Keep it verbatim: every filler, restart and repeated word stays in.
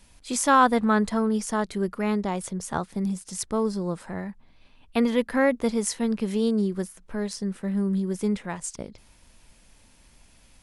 She saw that Montoni sought to aggrandize himself in his disposal of her, and it occurred that his friend Cavigni was the person for whom he was interested.